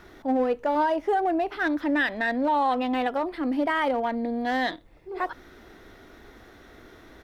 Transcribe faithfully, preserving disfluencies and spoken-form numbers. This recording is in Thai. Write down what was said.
โอ้ยก้อยเครื่องมันไม่พังขนาดนั้นหรอกยังไงเราก็ต้องทำให้ได้เดี๋ยววันนึงอะถ้า